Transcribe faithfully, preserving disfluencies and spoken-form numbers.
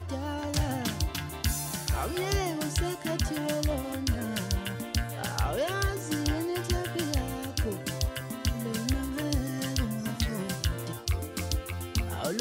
Dala, awye usekatelona, awye azini tabi yako.